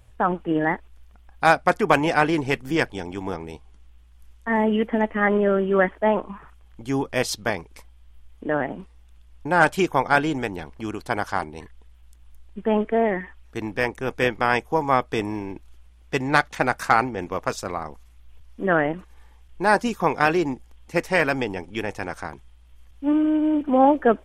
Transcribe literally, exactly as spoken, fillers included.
สองปีแล้วอ่าปัจจุบันนี้อาลินเฮ็ดเวียกหยังอยู่เมืองนี้อ่าอยู่ธนาคารอยู่ ยู เอส Bank ยู เอส Bank โดยหน้าที่ของอาลินแม่นหยังอยู่ธนาคารนี่แบงเกอร์เป็นแบงเกอร์เป็นหมายความว่าเป็นเป็นนักธนาคารแม่นบ่ภาษาลาวโดยหน้าที่ของอาลินแท้ๆแล้วแม่นหยังอยู่ในธนาคารอืมมองกับ